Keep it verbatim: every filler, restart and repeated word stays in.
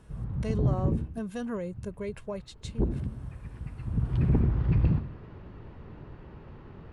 They love and venerate the Great White Chief.